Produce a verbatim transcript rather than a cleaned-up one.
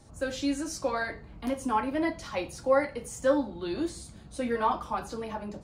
So she's a skirt, and it's not even a tight skirt, it's still loose, so you're not constantly having to